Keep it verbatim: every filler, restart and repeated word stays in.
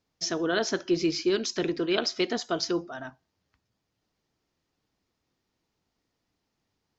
assegurar les adquisicions territorials fetes pel seu pare.